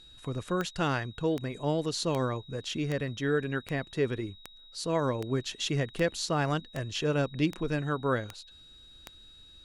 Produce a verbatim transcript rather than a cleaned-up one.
for the first time told me all the sorrow that she had endured in her captivity, sorrow which she had kept silent and shut up deep within her breast.